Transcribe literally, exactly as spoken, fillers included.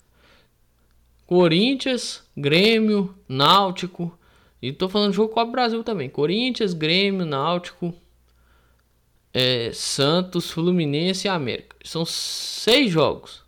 Corinthians, Grêmio, Náutico. E tô falando de jogo Copa Brasil também. Corinthians, Grêmio, Náutico, é, Santos, Fluminense e América. São seis jogos.